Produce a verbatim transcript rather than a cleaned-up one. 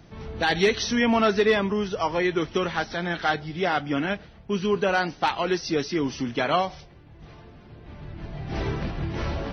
در یک سوی مناظره امروز آقای دکتر حسن قدیری ابیانه حضور دارند، فعال سیاسی اصولگرا